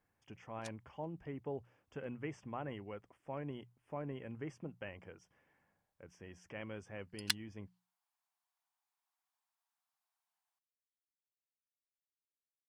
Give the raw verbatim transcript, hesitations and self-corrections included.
to try and con people to invest money with phony, phony investment bankers. It says scammers have been using